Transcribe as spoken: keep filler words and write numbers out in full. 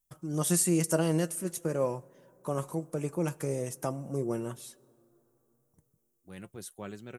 No sé si estarán en Netflix, pero conozco películas que están muy buenas. Bueno, pues ¿cuáles me